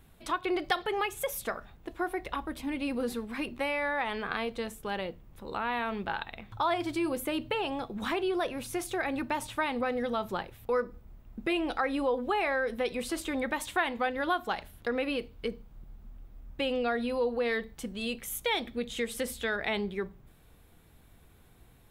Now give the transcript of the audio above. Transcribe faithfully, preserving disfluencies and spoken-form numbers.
talked into dumping my sister. The perfect opportunity was right there and I just let it fly on by. All I had to do was say, Bing, why do you let your sister and your best friend run your love life? Or, Bing, are you aware that your sister and your best friend run your love life? Or maybe it, it Bing, are you aware to the extent which your sister and your